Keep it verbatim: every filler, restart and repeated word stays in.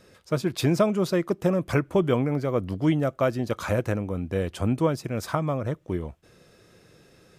사실 진상조사의 끝에는 발포 명령자가 누구이냐까지 이제 가야 되는 건데 전두환 씨는 사망을 했고요.